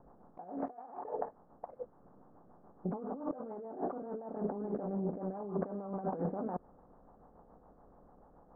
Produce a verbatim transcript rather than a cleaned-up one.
Busco también recorrer la República Mexicana buscando a una persona.